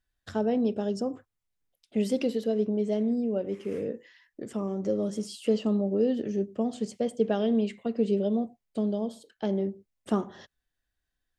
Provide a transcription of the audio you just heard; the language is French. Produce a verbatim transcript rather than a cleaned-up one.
travail, mais par exemple, je sais que ce soit avec mes amis ou avec, euh, enfin, dans dans ces situations amoureuses, je pense, je sais pas si c'était pareil, mais je crois que j'ai vraiment tendance à ne, enfin,